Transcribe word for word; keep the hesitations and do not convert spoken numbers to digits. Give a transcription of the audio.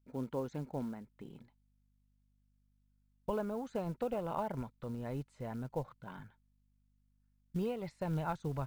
kuin toisen kommenttiin. Olemme usein todella armottomia itseämme kohtaan. Mielessämme asuva